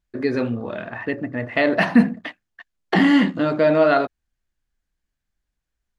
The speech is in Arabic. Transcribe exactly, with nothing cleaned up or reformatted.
جزم وحالتنا كانت حال. لما كنا نقعد على